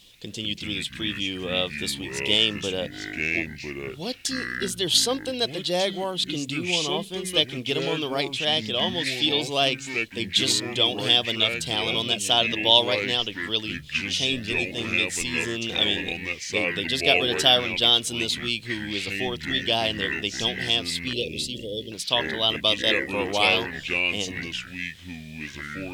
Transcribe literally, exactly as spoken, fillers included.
continue through this preview of this week's game, but uh, what do, is there something that the Jaguars can do on offense that can get them on the right track? It almost feels like they just don't have enough talent on that side of the ball right now to really change anything mid-season. I mean, they, they just got rid of Tyron Johnson this week, who is a four three guy, and they don't have speed at receiver. Urban has talked a lot about that for a while. And